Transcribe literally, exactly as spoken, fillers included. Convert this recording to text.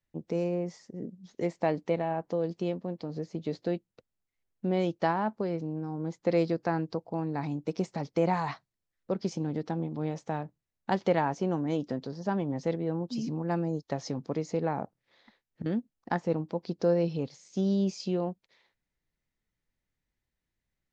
mente es- está alterada todo el tiempo, entonces si yo estoy meditada, pues no me estrello tanto con la gente que está alterada, porque si no yo también voy a estar alterada si no medito. Entonces a mí me ha servido Sí. muchísimo la meditación por ese lado. ¿M? Hacer un poquito de ejercicio.